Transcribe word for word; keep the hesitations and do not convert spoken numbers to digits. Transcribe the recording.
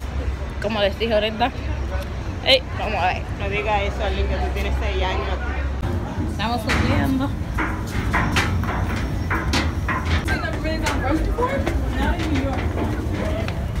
Como les dije ahorita. Ey, vamos a ver. No diga eso, alguien que tú tienes seis años. Estamos subiendo.